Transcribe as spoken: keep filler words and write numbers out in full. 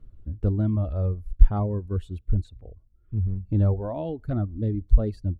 dilemma of power versus principle. Mm-hmm. You know, we're all kind of maybe placed in a